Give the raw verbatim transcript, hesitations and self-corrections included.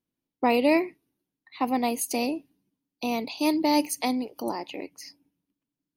Writer, Have a Nice Day, and Handbags and Gladrigs.